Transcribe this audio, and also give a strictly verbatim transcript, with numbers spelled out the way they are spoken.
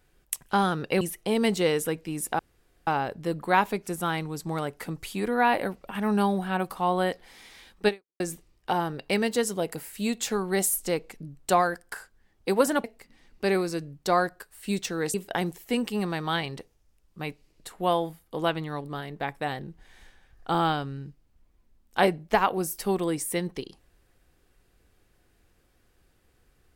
um, it, these images, like these, uh, uh, the graphic design was more like computerized, or I don't know how to call it, but it was um, images of like a futuristic, dark, it wasn't a, but it was a dark futuristic. I'm thinking in my mind, my twelve, eleven year old mind back then, um, I, that was totally synthy.